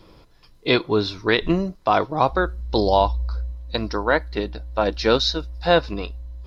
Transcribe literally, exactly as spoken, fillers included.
It was written by Robert Bloch and directed by Joseph Pevney.